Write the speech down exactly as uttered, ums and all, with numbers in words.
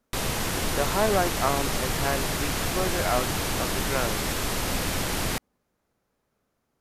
The high right arm and hand reach further out of the ground.